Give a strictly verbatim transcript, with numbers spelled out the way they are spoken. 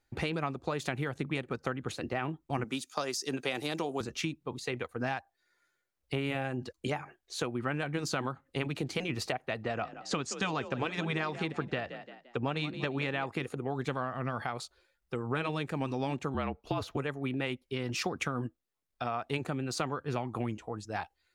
payment on the place down here. I think we had to put thirty percent down on a beach place in the Panhandle. It wasn't cheap, but we saved up for that. And yeah, so we rented out during the summer and we continue to stack that debt up. So it's still like the money that we'd allocated for debt, the money that we had allocated for the mortgage of our, on our house, the rental income on the long-term rental, plus whatever we make in short-term uh, income in the summer is all going towards that.